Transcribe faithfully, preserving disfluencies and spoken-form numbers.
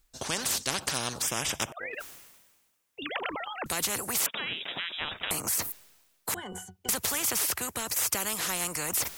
Quince.com slash up. Budget, we things. Quince is a place to scoop up stunning high-end goods